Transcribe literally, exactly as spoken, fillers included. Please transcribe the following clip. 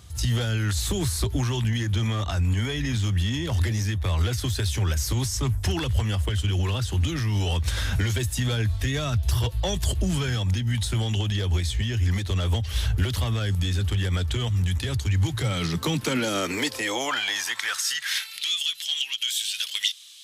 Festival Sauce aujourd'hui et demain à Nueil-les-Aubiers, organisé par l'association La Sauce. Pour la première fois, elle se déroulera sur deux jours. Le festival Théâtre Entre Ouvert débute ce vendredi à Bressuire. Il met en avant le travail des ateliers amateurs du théâtre du Bocage. Quant à la météo, les éclaircies devraient prendre le dessus cet après-midi.